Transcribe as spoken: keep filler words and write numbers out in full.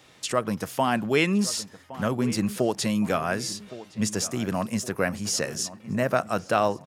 Struggling to find wins. No wins in fourteen, guys. Mister Stephen on Instagram, he says, never a dull